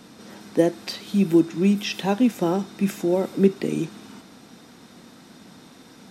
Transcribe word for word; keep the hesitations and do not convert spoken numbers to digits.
that he would reach Tarifa before midday.